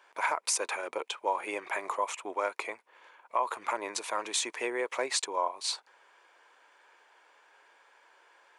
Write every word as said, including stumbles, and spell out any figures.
"Perhaps," said Herbert, while he and Pencroft were working, "our companions have found a superior place to ours."